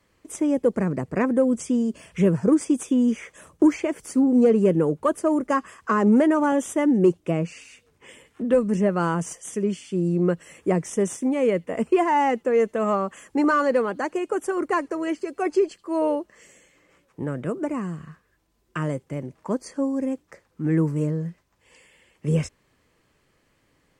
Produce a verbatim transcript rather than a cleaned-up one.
Je to pravda pravdoucí, že v Hrusicích u ševců měli jednou kocourka a jmenoval se Mikeš. Dobře vás slyším, jak se smějete. Je, to je toho. My máme doma také kocourka, k tomu ještě kočičku. No dobrá, ale ten kocourek mluvil. Věř.